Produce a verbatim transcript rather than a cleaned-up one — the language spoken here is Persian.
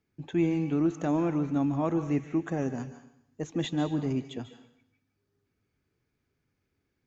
توی این دو روز تمام روزنامه ها رو زیر رو کردن. اسمش نبوده هیچ جا.